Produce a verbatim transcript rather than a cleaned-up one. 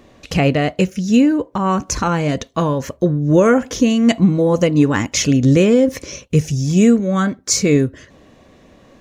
Cada, if you are tired of working more than you actually live, if you want to